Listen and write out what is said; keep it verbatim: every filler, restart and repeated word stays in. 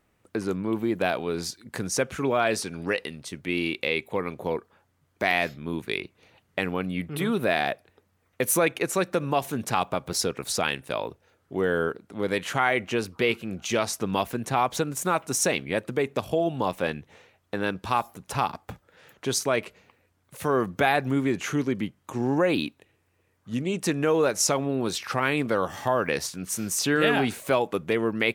is a movie that was conceptualized and written to be a quote unquote bad movie. And when you mm-hmm. do that, it's like it's like the muffin top episode of Seinfeld, where where they try just baking just the muffin tops, and it's not the same. You have to bake the whole muffin and then pop the top. Just like for a bad movie to truly be great, you need to know that someone was trying their hardest and sincerely yeah. felt that they were making